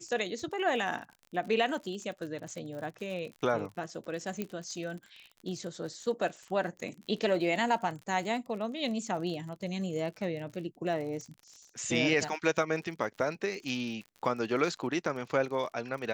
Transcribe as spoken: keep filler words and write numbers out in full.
historia. Yo supe lo de la, la vi la noticia pues de la señora que, claro. que pasó por esa situación y eso, eso es súper fuerte. Y que lo lleven a la pantalla en Colombia, yo ni sabía, no tenía ni idea que había una película de eso. Sí, es completamente impactante y cuando yo lo descubrí también fue algo, una mirada